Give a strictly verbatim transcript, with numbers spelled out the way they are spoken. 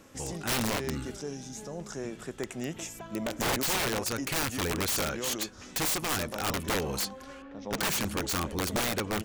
qui est très résistant, très, très technique. Les materials are carefully researched to survive out of doors. The cushion, for example, is made of a